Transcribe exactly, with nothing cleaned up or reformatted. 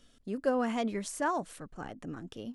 "You go ahead yourself," replied the monkey.